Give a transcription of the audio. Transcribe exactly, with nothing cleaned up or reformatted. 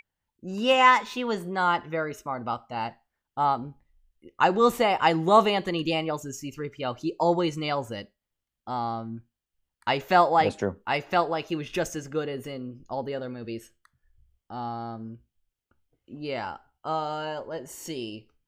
Yeah, she was not very smart about that. Um, I will say, I love Anthony Daniels as C three P O. He always nails it. Um, I felt like That's true. I felt like he was just as good as in all the other movies. Um, yeah. Uh, let's see.